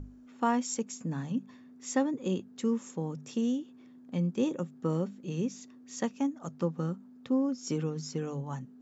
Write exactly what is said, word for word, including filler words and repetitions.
five six nine seven eight two four T and date of birth is second October two thousand one.